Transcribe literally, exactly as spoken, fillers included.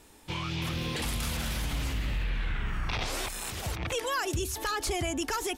Ti vuoi disfacere di cose